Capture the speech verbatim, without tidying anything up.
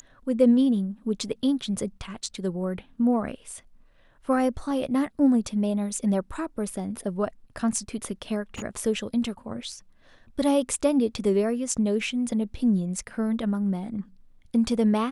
with the meaning which the ancients attached to the word mores, for I apply it not only to manners in their proper sense of what constitutes a character of social intercourse, but I extend it to the various notions and opinions current among men, and to the mass